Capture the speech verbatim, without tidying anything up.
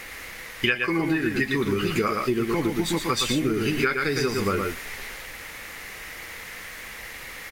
Il a commandé le ghetto de Riga et le camp de concentration de Riga-Kaiserswald.